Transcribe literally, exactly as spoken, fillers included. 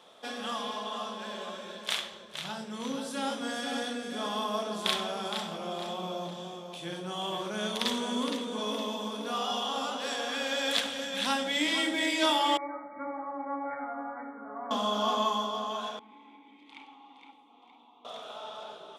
هنوزم انگار زهرا کنار اون گلانه حبیبی یا